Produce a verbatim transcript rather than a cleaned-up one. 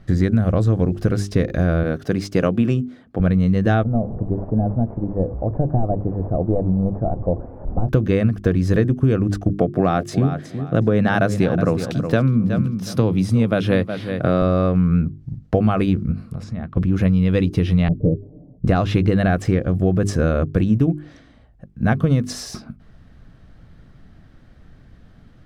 Z jedného rozhovoru, ktorý ste, ktorý ste robili pomerne nedávno, kde ste naznačili, že očakávate, že sa objaví niečo ako patogén, ktorý zredukuje ľudskú populáciu, lebo je nárast je obrovský. Tam z toho vyznieva, že um, pomaly, vlastne akoby už ani neveríte, že nejaké ďalšie generácie vôbec uh, prídu. Nakoniec